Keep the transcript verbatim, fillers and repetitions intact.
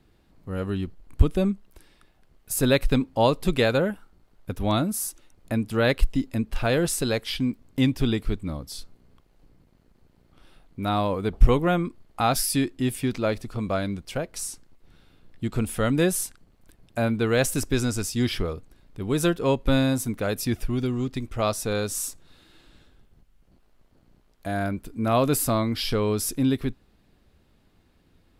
wherever you put them, select them all together at once and drag the entire selection into Liquid Notes. Now the program asks you if you'd like to combine the tracks. You confirm this, and the rest is business as usual. The wizard opens and guides you through the routing process. And now the song shows in Liquid.